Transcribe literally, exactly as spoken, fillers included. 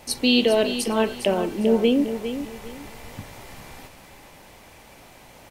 speed or it's not uh, moving.